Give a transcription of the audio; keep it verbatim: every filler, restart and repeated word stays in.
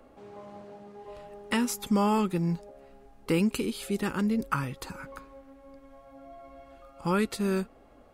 Erst morgen denke ich wieder an den Alltag. Heute